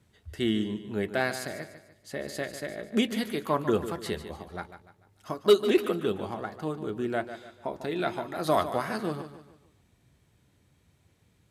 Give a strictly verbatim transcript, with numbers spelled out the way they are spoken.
thì người ta sẽ sẽ sẽ sẽ biết hết cái con đường phát triển của họ lại. Họ tự biết con đường của họ lại thôi, bởi vì là họ thấy là họ đã giỏi quá rồi.